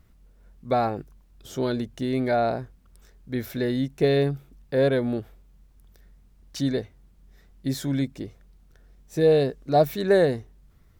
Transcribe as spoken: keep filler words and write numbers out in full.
Ba suwa likinga bifle ike eremu chile isu like se lafile